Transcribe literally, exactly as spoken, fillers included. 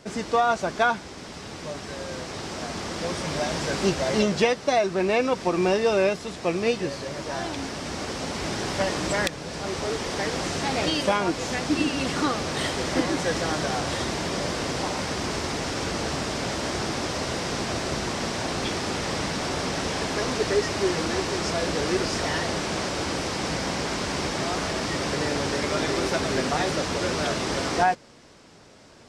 situadas acá. Y inyecta el veneno por medio de estos colmillos. Tranquilo, tranquilo. Basically, the knife inside of the little sack. And then when they go to the